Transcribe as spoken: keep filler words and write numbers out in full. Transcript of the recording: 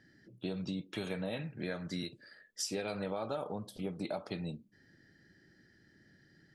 Wir haben die Pyrenäen, wir haben die Sierra Nevada und wir haben die Apennin.